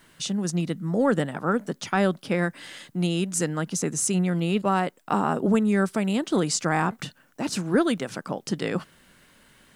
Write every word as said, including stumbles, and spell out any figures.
was needed more than ever, the child care needs and, like you say, the senior need. But uh, when you're financially strapped, that's really difficult to do.